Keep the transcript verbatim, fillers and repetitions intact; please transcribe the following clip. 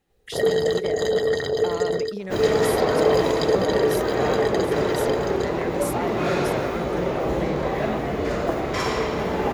Um, you know, there's those uh, and there are the sideways that aren't going to go away.